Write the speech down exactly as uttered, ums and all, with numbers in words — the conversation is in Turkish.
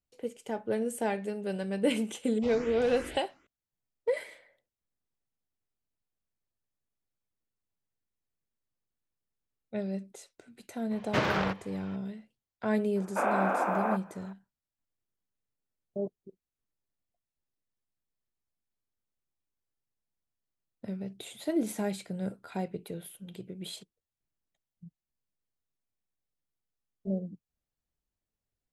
Pet kitaplarını sardığım döneme denk geliyor bu arada. Evet. Bu bir tane daha vardı ya. Aynı yıldızın altında mıydı? Evet. Düşünsene lise aşkını kaybediyorsun gibi bir şey. Evet.